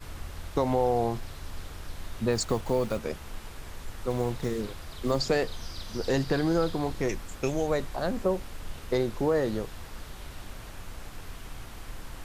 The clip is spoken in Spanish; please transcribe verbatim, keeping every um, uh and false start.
como descocótate, como que, no sé, el término es como que tú mueves tanto el cuello